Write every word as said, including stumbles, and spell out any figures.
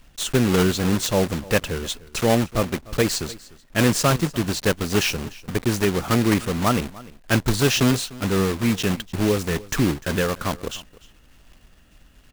swindlers and insolvent debtors thronged public places and incited to this deposition because they were hungry for money and positions under a regent who was their tool and their accomplice.